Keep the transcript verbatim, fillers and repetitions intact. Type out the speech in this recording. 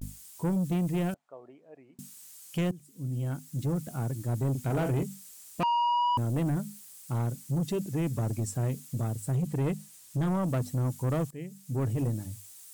ᱠᱚᱢ ᱫᱤᱱ ᱨᱮᱭᱟᱜ ᱠᱟᱹᱣᱰᱤ ᱟᱹᱨᱤ ᱠᱮᱞᱥ ᱩᱱᱤᱭᱟᱜ ᱡᱳᱴ ᱟᱨ ᱜᱟᱫᱮᱞ ᱛᱟᱞᱟᱨᱮ ᱵᱮᱱᱟᱣ ᱞᱮᱱᱟ ᱟᱨ ᱢᱩᱪᱟᱹᱫ ᱨᱮ ᱵᱟᱨᱜᱮᱥᱟᱭ ᱵᱟᱨ ᱥᱟᱹᱦᱤᱛ ᱨᱮ ᱱᱟᱣᱟ ᱵᱟᱪᱷᱱᱟᱣ ᱠᱚᱨᱟᱣ ᱛᱮ ᱵᱚᱲᱦᱮ ᱞᱮᱱᱟᱭ।